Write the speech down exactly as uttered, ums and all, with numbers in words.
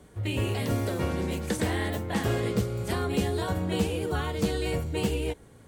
And don't make a stand about it. Tell me you love me. Why did you leave me?